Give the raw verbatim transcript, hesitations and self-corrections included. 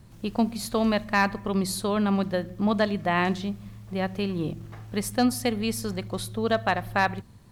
e conquistou um mercado promissor na modalidade de ateliê, prestando serviços de costura para fábricas